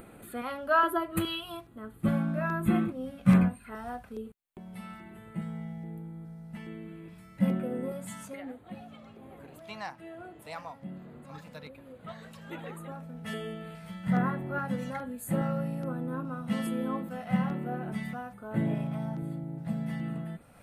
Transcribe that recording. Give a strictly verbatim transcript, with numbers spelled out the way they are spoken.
Fangirls like me, now fangirls like me are happy. Cristina, te amo. Felicita Rica. Five quad, I love you so. You are not my home, stay home forever. Five quad A F.